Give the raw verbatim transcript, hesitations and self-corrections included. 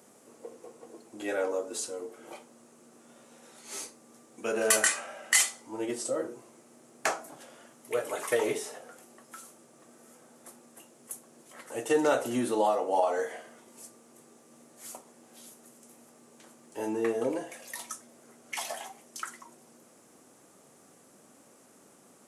Again, I love the soap. But uh, I'm going to get started. Wet my face. I tend not to use a lot of water. And then